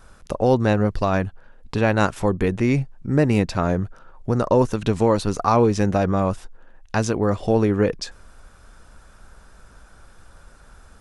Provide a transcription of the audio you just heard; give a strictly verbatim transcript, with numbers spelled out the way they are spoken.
The old man replied, "Did I not forbid thee? Many a time, when the oath of divorce was always in thy mouth, as it were holy writ."